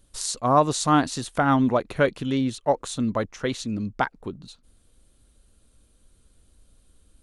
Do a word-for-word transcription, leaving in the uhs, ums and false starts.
Other sciences found, like Hercules' oxen, by tracing them backwards.